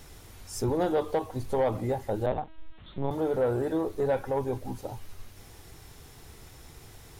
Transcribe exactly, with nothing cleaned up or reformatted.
Según el doctor Cristóbal Díaz Ayala, su nombre verdadero era Claudio Cuza.